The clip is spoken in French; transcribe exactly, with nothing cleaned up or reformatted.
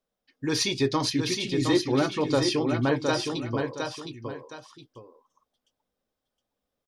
Le site est ensuite site utilisé est ensuite pour l'implantation du Malta Freeport.